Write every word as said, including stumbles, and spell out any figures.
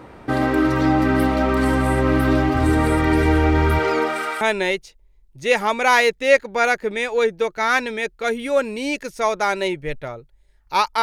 एहन अछि जे हमरा एतेक बरखमे ओहि दोकानमे कहियो नीक सौदा नहि भेटल आ